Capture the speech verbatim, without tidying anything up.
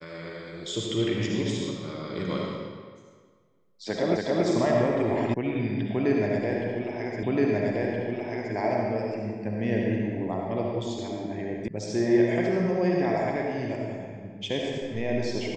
سوفت وير انجينيرز ولا ايه رايك؟ الذكاء الاصطناعي دلوقتي محل كل كل المجالات وكل حاجه في كل المجالات وكل حاجه في العالم دلوقتي مهتميه بيه وعماله تبص على اللي هيوديه. بس حته ان هو يجي على حاجه دي، لا يعني شايف ان هي لسه شويه.